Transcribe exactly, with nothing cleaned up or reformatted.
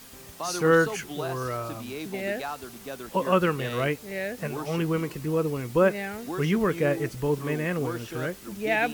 Father, Serge so or uh, yes. other men, right? Yes. And only women can do other women. But yeah. where you work at, it's both men and women, correct? Yeah.